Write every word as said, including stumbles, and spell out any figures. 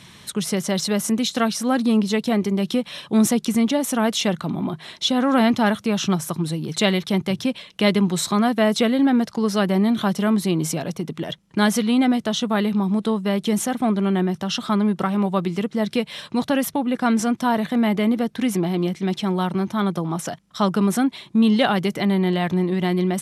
Ekskursiya çərçivəsində iştirakçılar Yengicə kəndindəki on səkkizinci əsrə aid şəhər hamamı, Şəhərur rayon Tarix-Diyarşünaslıq muzeyi, Cəlil kənddəki qədim buzxana və Cəlil Məmmədquluzadənin xatirə muzeyini ziyarət ediblər. Nazirliyin əməkdaşı Valeh Mahmudov və Gənclər Fondunun əməkdaşı xanım İbrahimova bildiriblər ki, Muxtar Respublikamızın tarixi, mədəni və turizm əhəmiyyətli məkanlarının tanıdılması, xalqımızın milli adət ənənələrinin öyrənilməsi